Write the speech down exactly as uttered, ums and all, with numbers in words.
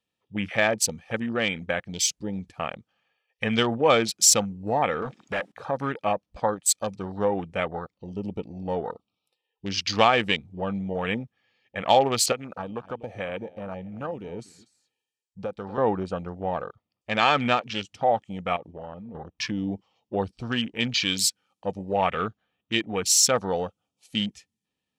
we had some heavy rain back in the springtime, and there was some water that covered up parts of the road that were a little bit lower. I was driving one morning, and all of a sudden I look up ahead and I notice that the road is underwater. And I'm not just talking about one or two or three inches of water. It was several feet